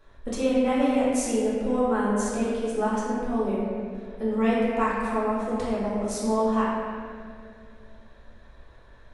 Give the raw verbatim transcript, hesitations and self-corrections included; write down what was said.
but he had never yet seen a poor man stake his last napoleon and rake back from off the table a small hat.